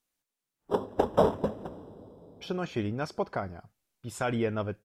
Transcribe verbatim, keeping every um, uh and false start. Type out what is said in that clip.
Przynosili na spotkania, pisali je nawet